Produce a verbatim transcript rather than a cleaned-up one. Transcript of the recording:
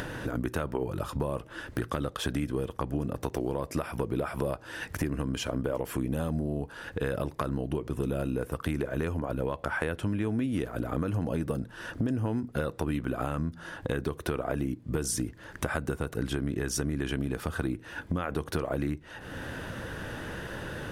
عم بيتابعوا الأخبار بقلق شديد ويرقبون التطورات لحظة بلحظة. كثير منهم مش عم بيعرفوا يناموا، ألقى الموضوع بظلال ثقيلة عليهم على واقع حياتهم اليومية، على عملهم أيضا. منهم طبيب العام دكتور علي بزي. تحدثت الزميلة جميلة فخري مع دكتور علي.